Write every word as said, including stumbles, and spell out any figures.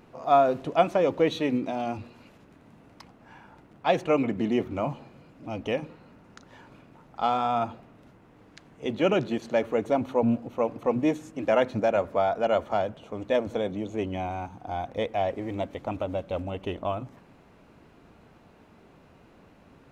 Uh, to answer your question, uh, I strongly believe no. Okay. Uh, a geologist, like for example, from from from this interaction that I've uh, that I've had from the time I started using uh, uh, A I, even at the company that I'm working on.